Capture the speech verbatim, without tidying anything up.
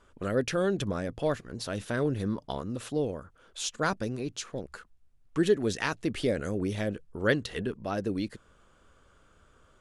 When I returned to my apartments, I found him on the floor, strapping a trunk. Bridget was at the piano we had rented by the week.